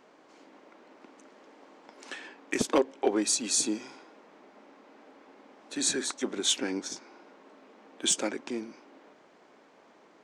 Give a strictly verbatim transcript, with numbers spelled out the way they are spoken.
It's not always easy. Jesus, give us the strength to start again.